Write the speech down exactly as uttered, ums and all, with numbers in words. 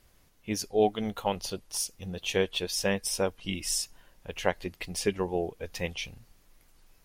His organ concerts in the church of Saint-Sulpice attracted considerable attention.